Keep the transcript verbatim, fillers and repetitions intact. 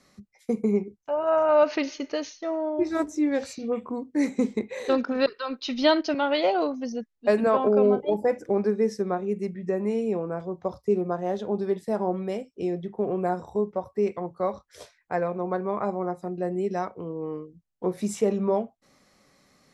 Oh, C'est félicitations! gentil, merci beaucoup. Donc, ve- donc tu viens de te marier ou vous êtes, vous Euh, êtes pas non, encore on- mariés? en fait, on devait se marier début d'année et on a reporté le mariage. On devait le faire en mai et euh, du coup, on a reporté encore. Alors, normalement, avant la fin de l'année, là, on officiellement.